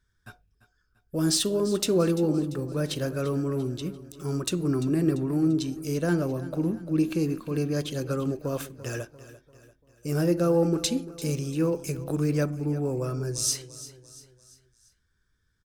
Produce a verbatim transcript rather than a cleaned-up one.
Wansi w'omuti waliwo omuddo ogwa kiragala omulungi. Omuti guno munene bulungi era nga waggulu guliko ebikoola ebya kiragala omukwafu ddala. Emabega w'omuti eriyo eggulu erya bbululu ow'amazzi.